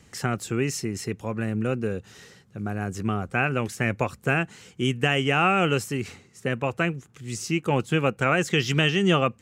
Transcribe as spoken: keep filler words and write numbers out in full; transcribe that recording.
accentuer ces, ces problèmes-là de, de maladie mentale. Donc, c'est important. Et d'ailleurs, là, c'est, c'est important que vous puissiez continuer votre travail. Est-ce que j'imagine qu'il y aura